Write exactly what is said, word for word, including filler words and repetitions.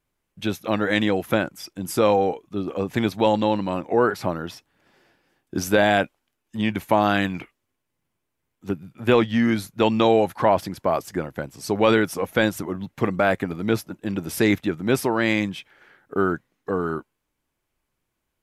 just under any old fence. And so the thing that's well known among oryx hunters is that you need to find that they'll use, they'll know of crossing spots to get on fences. So whether it's a fence that would put them back into the mis- into the safety of the missile range, or or